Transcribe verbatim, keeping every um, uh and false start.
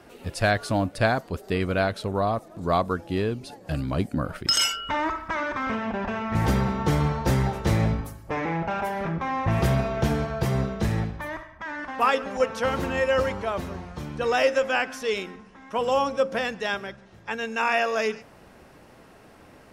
It's Hacks on Tap with David Axelrod, Robert Gibbs, and Mike Murphy. Biden would terminate our recovery, delay the vaccine, prolong the pandemic, and annihilate